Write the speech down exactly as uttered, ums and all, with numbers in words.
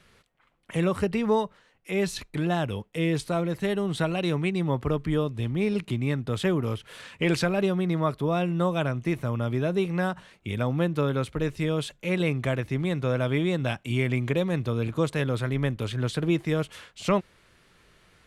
El objetivo es claro, establecer un salario mínimo propio de mil quinientos euros. El salario mínimo actual no garantiza una vida digna y el aumento de los precios, el encarecimiento de la vivienda y el incremento del coste de los alimentos y los servicios son